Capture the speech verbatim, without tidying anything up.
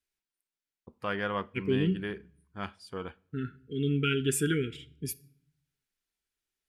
Hatta gel bak Bak bununla onun ilgili. Heh söyle. heh, onun belgeseli var. İs-